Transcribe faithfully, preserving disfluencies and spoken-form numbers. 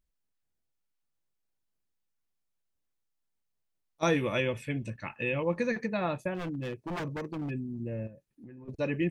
ايوه ايوه فهمتك. هو كده كده فعلا كولر برضو من ال- من المدربين